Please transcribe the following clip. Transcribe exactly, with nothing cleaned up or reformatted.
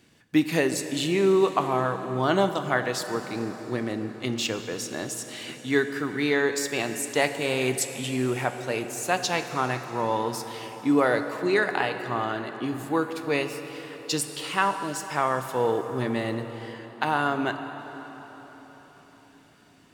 Because you are one of the hardest working women in show business. Your career spans decades. You have played such iconic roles. You are a queer icon. You've worked with just countless powerful women. Um,